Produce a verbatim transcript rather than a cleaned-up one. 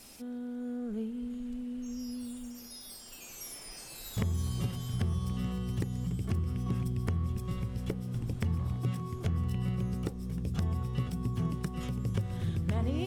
Many